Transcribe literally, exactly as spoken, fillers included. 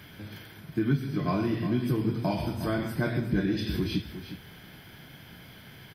Ihr wisst, der Rallye neunzehnhundertachtundzwanzig hat den Bericht verschickt.